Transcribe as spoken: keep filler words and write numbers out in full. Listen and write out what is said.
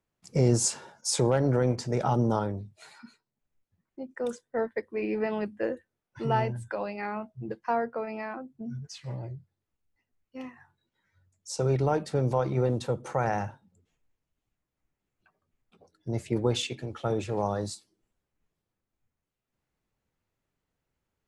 is surrendering to the unknown. It goes perfectly, even with the lights yeah. going out, the power going out. That's right. Yeah. So we'd like to invite you into a prayer. And if you wish, you can close your eyes.